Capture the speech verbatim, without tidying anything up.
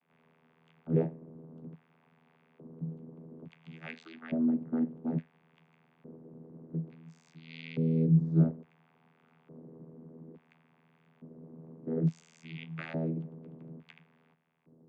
Seeds.